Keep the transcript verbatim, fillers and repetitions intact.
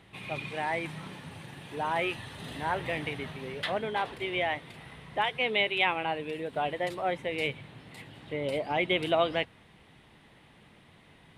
Subscribe like नाल घंटी दी गई ओनू नपती भी आए ताकि मेरी आने वाली वीडियो तुहाडे तक पहुंच सके। ते अज दे व्लॉग दा